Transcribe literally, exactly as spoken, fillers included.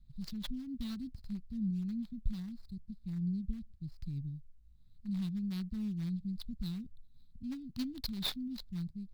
The fishermen gathered to take their morning's repast at the family breakfast table, and having made their arrangements without, the invitation was frankly